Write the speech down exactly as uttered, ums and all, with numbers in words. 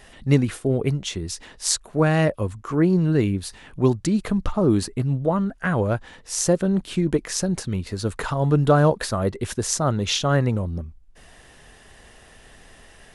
nearly four inches, square of green leaves will decompose in one hour seven cubic centimetres of carbon dioxide if the sun is shining on them.